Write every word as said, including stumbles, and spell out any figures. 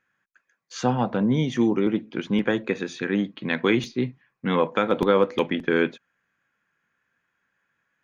Saada nii suur üritus nii väikesesse riiki nagu Eesti nõuab väga tugevat lobitööd.